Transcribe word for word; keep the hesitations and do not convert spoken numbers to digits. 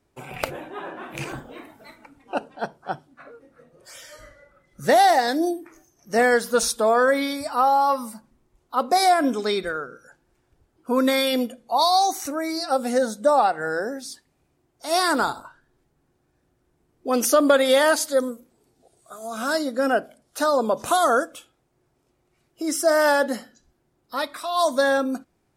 Then there's the story of a band leader who named all three of his daughters Anna. When somebody asked him, well, how are you going to tell them apart? He said, I call them